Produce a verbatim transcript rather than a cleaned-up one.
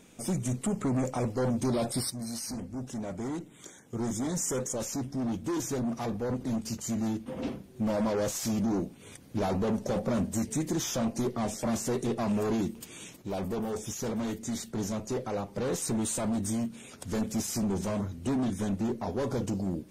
Du tout premier album de l'artiste musicien burkinabé revient cette fois-ci pour le deuxième album intitulé Norma Wassido. L'album comprend dix titres chantés en français et en moré. L'album a officiellement été présenté à la presse le samedi vingt-six novembre deux mille vingt-deux à Ouagadougou.